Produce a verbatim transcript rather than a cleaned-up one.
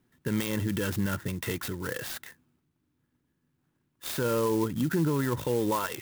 the man who does nothing takes a risk. So you can go your whole life